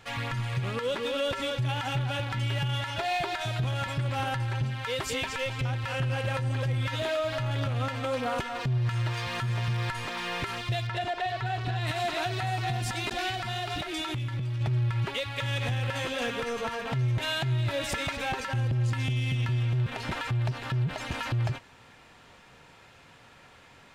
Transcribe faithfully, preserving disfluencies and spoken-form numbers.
रोज रोज कहबतिया फनवा AC के खातर रजऊ लइले लोनवा ट्रैक्टर में बैठे भले सीधा नदी एक घर लगवाना सीधा नदी।